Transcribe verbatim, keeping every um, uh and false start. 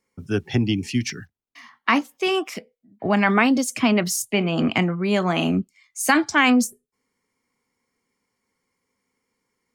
the pending future? I think when our mind is kind of spinning and reeling, sometimes